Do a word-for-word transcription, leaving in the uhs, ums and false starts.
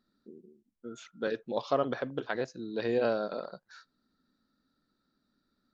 بقيت مؤخرا بحب الحاجات اللي هي